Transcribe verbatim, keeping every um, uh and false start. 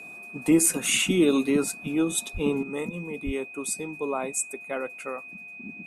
This shield is used in many media to symbolize the character.